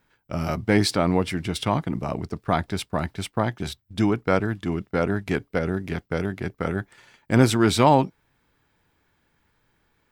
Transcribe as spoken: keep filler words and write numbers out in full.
uh, based on what you're just talking about with the practice, practice, practice. Do it better, do it better, get better, get better, get better. And as a result,